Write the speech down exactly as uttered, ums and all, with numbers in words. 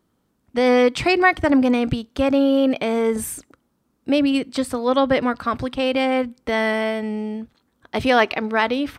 The trademark that I'm going to be getting is maybe just a little bit more complicated than I feel like I'm ready